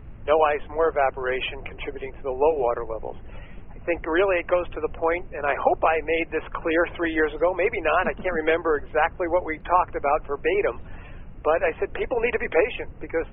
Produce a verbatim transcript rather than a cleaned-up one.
no ice, more evaporation contributing to the low water levels. I think really it goes to the point, and I hope I made this clear three years ago, maybe not, I can't remember exactly what we talked about verbatim, but I said people need to be patient because